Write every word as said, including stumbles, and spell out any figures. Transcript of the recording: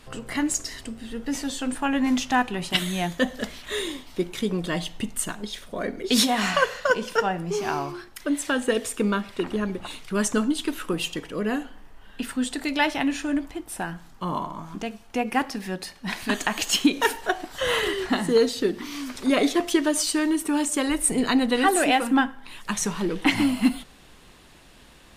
Du kannst, du, du bist jetzt schon voll in den Startlöchern hier. Wir kriegen gleich Pizza, ich freue mich. Ja, ich freue mich auch. Und zwar selbstgemachte, die haben wir. Du hast noch nicht gefrühstückt, oder? Ich frühstücke gleich eine schöne Pizza. Oh. Der, der Gatte wird, wird aktiv. Sehr schön. Ja, ich habe hier was Schönes. Du hast ja letztens in einer der letzten... Hallo erstmal. Ach so, hallo.